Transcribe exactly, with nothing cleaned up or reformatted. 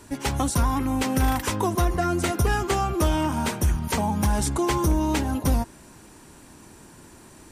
Osanula, kuva danse kwe ngoma. For my school.